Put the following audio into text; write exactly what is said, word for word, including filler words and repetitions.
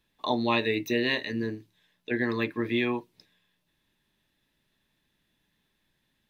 on why they did it, and then they're gonna like review